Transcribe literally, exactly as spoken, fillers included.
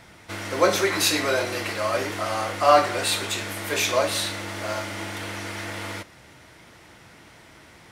The ones we can see with our naked eye are Argillus, which is fish lice, um,